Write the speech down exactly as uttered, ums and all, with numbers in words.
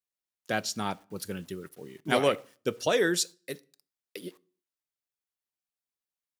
That's not what's going to do it for you. Now, right. look, the players, it, it,